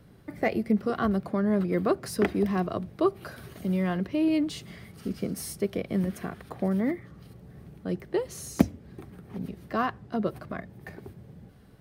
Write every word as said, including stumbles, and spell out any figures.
that you can put on the corner of your book. So if you have a book and you're on a page, you can stick it in the top corner like this, and you've got a bookmark.